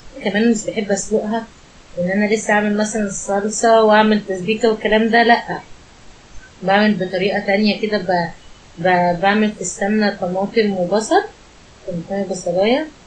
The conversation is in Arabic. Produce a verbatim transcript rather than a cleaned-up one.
كمان مش بحب اسلقها ان انا لسه اعمل مثلا الصلصه واعمل تسبيكه والكلام ده، لا بعمل بطريقه تانية كده. بعمل في السمنه طماطم وبصل، طماطم بصلايه